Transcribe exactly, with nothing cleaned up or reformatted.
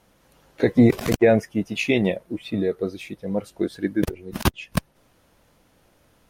Как и океанские течения, усилия по защите морской среды должны течь.